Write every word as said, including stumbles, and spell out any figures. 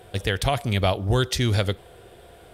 like they're talking about were to have